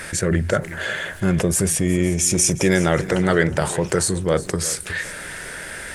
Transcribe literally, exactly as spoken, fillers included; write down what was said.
es ahorita. Entonces sí, sí, sí tienen ahorita una ventajota esos vatos.